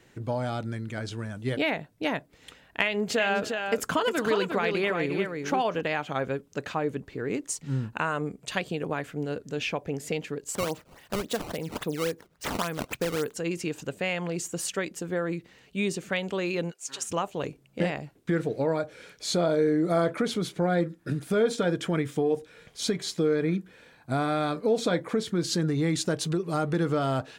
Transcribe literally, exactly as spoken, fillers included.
Bayard and then goes around. Yep. Yeah, yeah. And, uh, and uh, it's kind of it's a really kind of great, a really area. great area. We've trialled it out over the COVID periods, mm. um, taking it away from the, the shopping centre itself. And it just seems to work so much better. It's easier for the families. The streets are very user-friendly and it's just lovely. Yeah. yeah beautiful. All right. So uh, Christmas parade, Thursday the twenty-fourth, six thirty. Uh, also, Christmas in the East, that's a bit, a bit of a